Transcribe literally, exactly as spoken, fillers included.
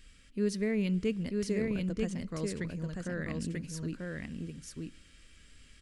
He was very indignant. He was too, very indignant the peasant girls too, drinking liquor and eating sweet and eating sweet.